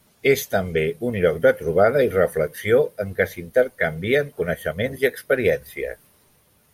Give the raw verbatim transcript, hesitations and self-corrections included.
És també un lloc de trobada i reflexió en què s'intercanvien coneixements i experiències.